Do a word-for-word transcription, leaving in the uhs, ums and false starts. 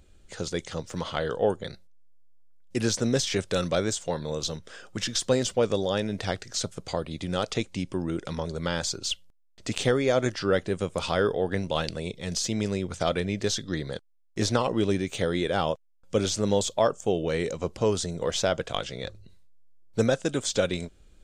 because they come from a higher organ. It is the mischief done by this formalism which explains why the line and tactics of the party do not take deeper root among the masses. To carry out a directive of a higher organ blindly and seemingly without any disagreement is not really to carry it out, but is the most artful way of opposing or sabotaging it. The method of studying